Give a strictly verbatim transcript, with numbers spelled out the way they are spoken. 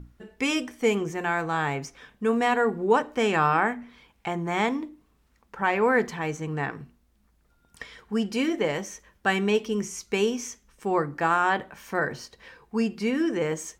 The big things in our lives, no matter what they are, and then prioritizing them. We do this by making space for God first. We do this